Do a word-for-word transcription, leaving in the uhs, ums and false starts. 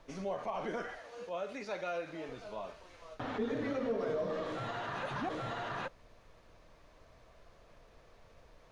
He's more popular. Well, at least I gotta be in this vlog. Filipino po kayo?